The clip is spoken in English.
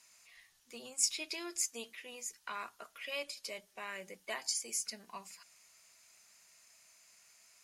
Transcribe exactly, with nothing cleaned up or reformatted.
The institute's degrees are accredited by the Dutch system of